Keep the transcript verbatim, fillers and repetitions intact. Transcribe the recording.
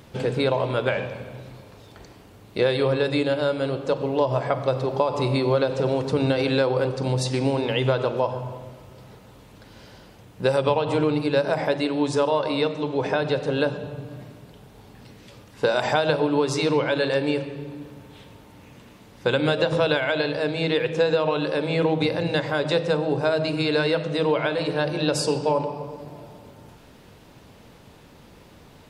كثيرا. أما بعد، يا أيها الذين آمنوا اتقوا الله حق تقاته ولا تموتن إلا وأنتم مسلمون. عباد الله، ذهب رجل إلى أحد الوزراء يطلب حاجة له، فأحاله الوزير على الأمير. فلما دخل على الأمير اعتذر الأمير بأن حاجته هذه لا يقدر عليها إلا السلطان.